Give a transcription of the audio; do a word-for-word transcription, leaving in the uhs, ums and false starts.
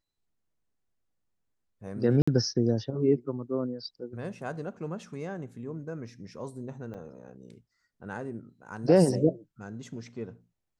فاهمني؟ جميل، بس يا شوي ايه في رمضان يا اسطى ده؟ ماشي عادي ناكله مشوي يعني في اليوم ده، مش مش قصدي ان احنا ن- يعني انا عادي عن جاهز نفسي بقى. ما عنديش مشكلة.